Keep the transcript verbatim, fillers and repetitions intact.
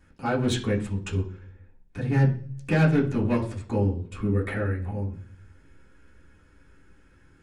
I was grateful, too, that he had gathered the wealth of gold we were carrying home.